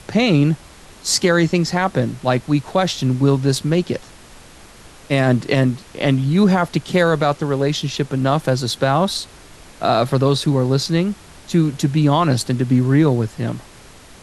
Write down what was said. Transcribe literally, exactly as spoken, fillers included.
pain, scary things happen. Like we question, will this make it? And and and you have to care about the relationship enough as a spouse, uh, for those who are listening, to to be honest and to be real with him.